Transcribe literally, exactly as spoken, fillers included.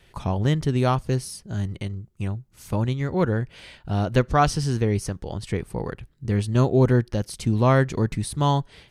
call into the office and, and you know, phone in your order. Uh, the process is very simple and straightforward. There's no order that's too large or too small.